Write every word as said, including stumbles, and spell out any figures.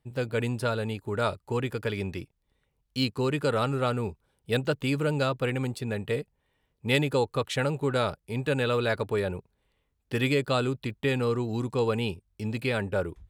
ఇంత గడించాలని కూడా కోరిక కలిగింది. ఈ కోరిక రాను రాను ఎంత తీవ్రంగా పరిణమించిందంటే, నేనిక ఒక్క క్షణం కూడా ఇంట నిలవలేకపోయాను. తిరిగే కాలు తిట్టే నోరు ఊరుకోవని ఇందుకే అంటారు.